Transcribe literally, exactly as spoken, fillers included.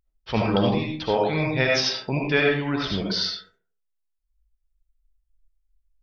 von Blondie, Talking Heads und der Eurythmics.